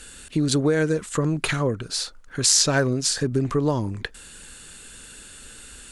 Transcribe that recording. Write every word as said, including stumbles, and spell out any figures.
He was aware that from cowardice her silence had been prolonged.